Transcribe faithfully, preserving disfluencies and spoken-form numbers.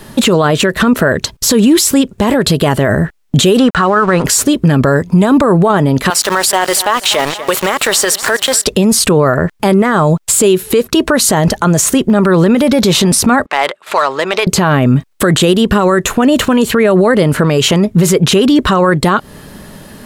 Visualize your comfort so you sleep better together. J D Power ranks Sleep Number number one in customer satisfaction with mattresses purchased in-store. And now, save fifty percent on the Sleep Number Limited Edition Smart Bed for a limited time. For J D Power twenty twenty-three award information, visit j d power dot com.